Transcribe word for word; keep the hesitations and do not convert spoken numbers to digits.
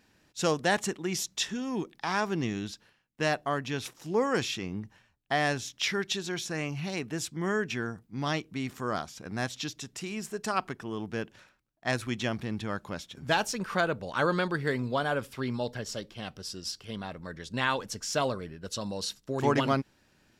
So that's at least two avenues that are just flourishing as churches are saying, hey, this merger might be for us. And that's just to tease the topic a little bit as we jump into our question. That's incredible. I remember hearing one out of three multi-site campuses came out of mergers. Now it's accelerated. It's almost forty-one. forty-one.